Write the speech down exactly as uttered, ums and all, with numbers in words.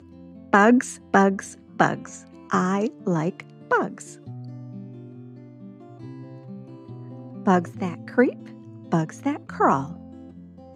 Bugs, bugs, bugs. I like bugs. Bugs that creep, bugs that crawl.